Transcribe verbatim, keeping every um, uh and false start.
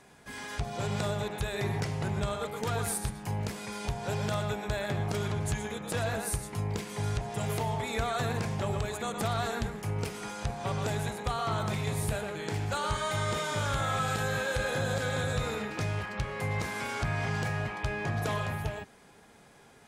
Another day, another quest, another man put to the test. Don't fall behind, don't waste no time. Our place is by the assembly line. Don't fall.